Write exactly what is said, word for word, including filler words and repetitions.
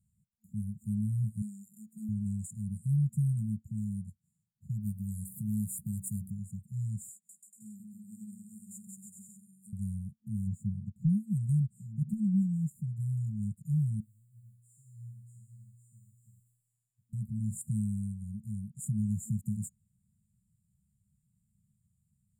And then when I started Hurricane, we played probably three spots on Basic Ice. The I started to play, and then I kind of realized from there, like, oh, I've been staying and, and some other stuff that was